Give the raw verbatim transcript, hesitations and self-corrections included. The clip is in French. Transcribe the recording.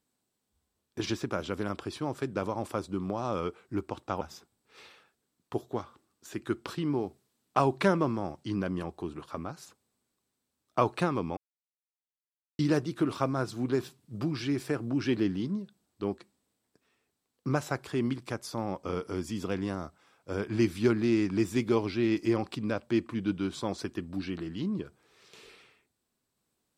Je sais pas, j'avais l'impression en fait d'avoir en face de moi euh, le porte-parole. Pourquoi ? C'est que Primo, à aucun moment, il n'a mis en cause le Hamas. À aucun moment. Il a dit que le Hamas voulait bouger, faire bouger les lignes, donc massacrer mille quatre cents euh, euh, Israéliens, euh, les violer, les égorger et en kidnapper plus de deux cents, c'était bouger les lignes.